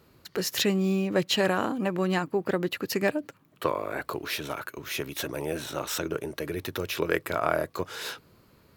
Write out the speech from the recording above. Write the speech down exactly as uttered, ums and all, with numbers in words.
zpestření večera nebo nějakou krabičku cigaret? To jako už je, zá, už je víceméně zásah do integrity toho člověka a jako